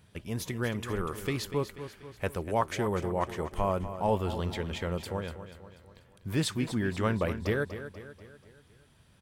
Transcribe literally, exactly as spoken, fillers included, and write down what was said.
like Instagram, Twitter, or Facebook, at The Walk Show or The Walk Show Pod. All of those links are in the show notes for you. This week we are joined by Derek.